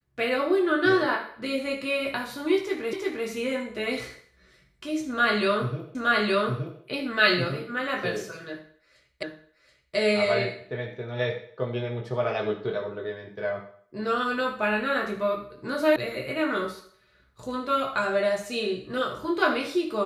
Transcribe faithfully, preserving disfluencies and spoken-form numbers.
Pero bueno, nada, desde que asumió este, pre este presidente, que es malo, Ujú. malo, Ujú. es malo, es Ujú. mala Sí. persona. Eh, Aparentemente no le conviene mucho para la cultura, por lo que me he enterado. No, no, para nada, tipo, no sabes, eh, éramos junto a Brasil, no, junto a México.